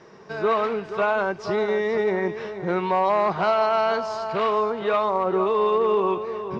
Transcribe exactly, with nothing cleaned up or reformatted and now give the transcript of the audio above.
زلفت این ماه است و یارو